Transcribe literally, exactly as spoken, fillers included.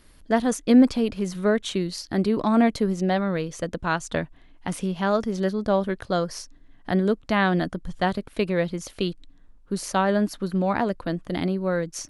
"Let us imitate his virtues and do honour to his memory," said the pastor, as he held his little daughter close and looked down at the pathetic figure at his feet, whose silence was more eloquent than any words.